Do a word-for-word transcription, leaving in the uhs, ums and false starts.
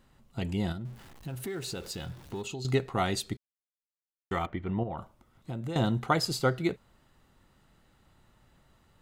again, and fear sets in. Bushels get priced because they drop even more. And then prices start to get